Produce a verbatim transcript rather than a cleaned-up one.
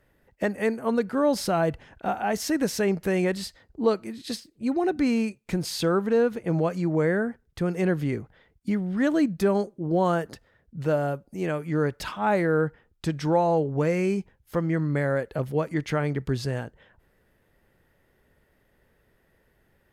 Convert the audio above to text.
And and on the girls' side, uh, I say the same thing. I just, look, it's just, you want to be conservative in what you wear to an interview. You really don't want the, you know, your attire to draw away from your merit of what you're trying to present.